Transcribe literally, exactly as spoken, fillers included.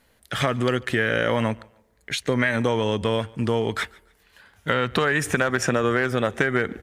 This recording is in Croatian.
Hard work je ono što mene dovelo do, do ovoga. E, to je istina, ja bi se nadovezao na tebe.